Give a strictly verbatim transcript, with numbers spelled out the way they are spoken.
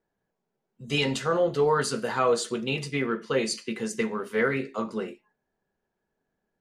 The internal doors of the house would need to be replaced because they were very ugly.